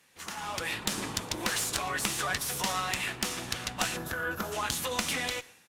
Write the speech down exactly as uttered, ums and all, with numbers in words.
Proud, where stars and stripes fly under the watchful gaze.